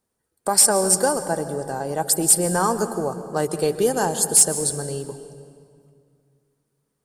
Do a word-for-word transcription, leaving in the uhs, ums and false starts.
Pasaules gala pareģotāji rakstīs vienalga ko, lai tikai pievērstu sev uzmanību.